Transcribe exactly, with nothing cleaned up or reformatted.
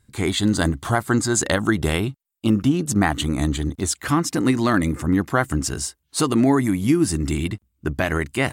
locations, and preferences every day? Indeed's matching engine is constantly learning from your preferences. So the more you use Indeed, the better it gets.